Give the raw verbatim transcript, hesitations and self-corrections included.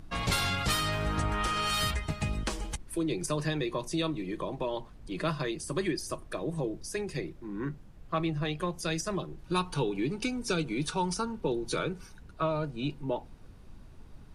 歡迎收聽美國之音粵語廣播，而家係十一月十九號星期五。下面係國際新聞。立陶宛經濟與創新部長阿爾莫